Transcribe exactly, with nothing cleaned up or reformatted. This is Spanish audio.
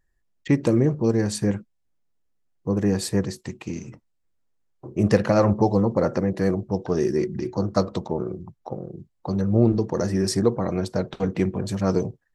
Sí, también podría ser, podría ser este que intercalar un poco, ¿no? Para también tener un poco de, de, de contacto con, con, con el mundo, por así decirlo, para no estar todo el tiempo encerrado